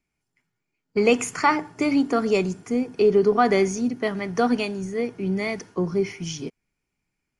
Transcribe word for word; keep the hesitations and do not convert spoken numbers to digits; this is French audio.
L'extraterritorialité et le droit d'asile permettent d'organiser une aide aux réfugiés.